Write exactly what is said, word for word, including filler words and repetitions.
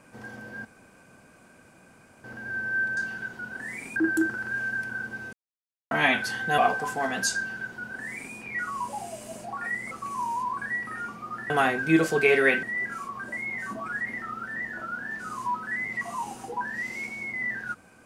Alright, now about performance. My beautiful Gatorade.